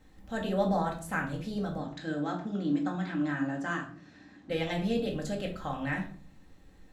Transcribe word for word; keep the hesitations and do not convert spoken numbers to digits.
พอดีว่าบอสสั่งให้พี่มาบอกเธอว่าพรุ่งนี้ไม่ต้องมาทำงานแล้วจ้ะเดี๋ยวยังไงพี่เด็กมาช่วยเก็บของนะ